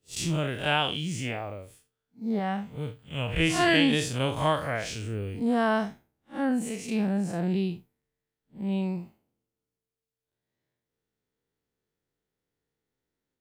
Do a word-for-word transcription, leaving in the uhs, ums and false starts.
she wanted it out easy out of. Yeah. You know, basically, this no car crashes, really. Yeah. one sixty, one seventy. I mean...